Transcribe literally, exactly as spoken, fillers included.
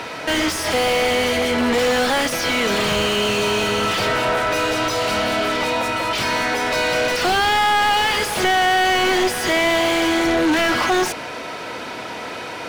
Je sais me rassurer. Toi seul sais me consoler.